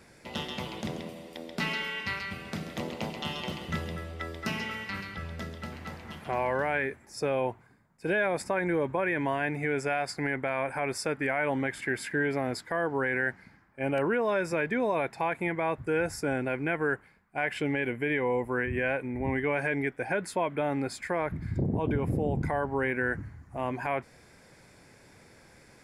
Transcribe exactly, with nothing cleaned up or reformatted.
All right, so today I was talking to a buddy of mine. He was asking me about how to set the idle mixture screws on his carburetor, and I realized I do a lot of talking about this and I've never actually made a video over it yet. And when we go ahead and get the head swap done in this truck, I'll do a full carburetor um, how